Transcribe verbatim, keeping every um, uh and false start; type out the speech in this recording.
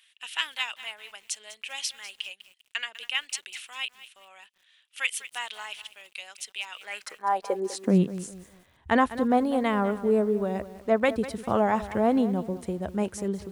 I found out Mary went to learn dressmaking, and I began to be frightened for her, for it's a bad life for a girl to be out late at night in the streets. And after many an hour of weary work, they're ready to follow after any novelty that makes a little